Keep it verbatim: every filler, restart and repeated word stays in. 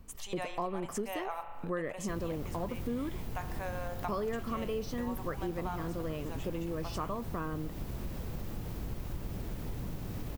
it's all-inclusive. We're handling all the food, all your accommodations. We're even handling getting you a shuttle from